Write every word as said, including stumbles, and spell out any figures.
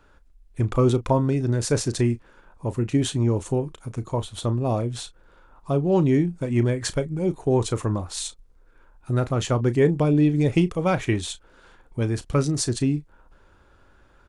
impose upon me the necessity of reducing your fort at the cost of some lives, I warn you that you may expect no quarter from us, and that I shall begin by leaving a heap of ashes where this pleasant city